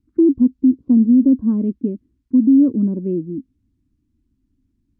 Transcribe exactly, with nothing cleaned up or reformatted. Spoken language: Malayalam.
സൂഫി ഭക്തി സംഗീതധാരയ്ക്ക് പുതിയ ഉണർവേകി.